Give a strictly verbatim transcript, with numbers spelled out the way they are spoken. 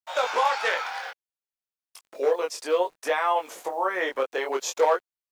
the bucket. Portland still down three, but they would start